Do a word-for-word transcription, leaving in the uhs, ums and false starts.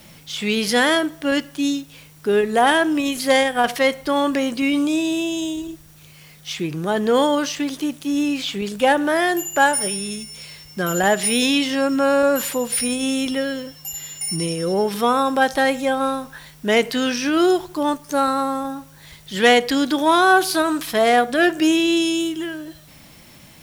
Suis un petit que la misère a fait tomber du nid. Je suis le moineau, je suis le titi, je suis le gamin de Paris. Dans la vie je me faufile, né au vent bataillant, mais toujours content. Je vais tout droit sans me faire de bile.